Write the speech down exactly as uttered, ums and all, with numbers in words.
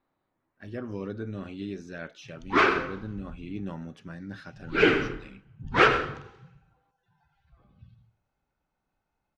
اگر وارد ناحیهی زرد شویم وارد ناحیهی نامطمئن خطرناک شده‌ایم.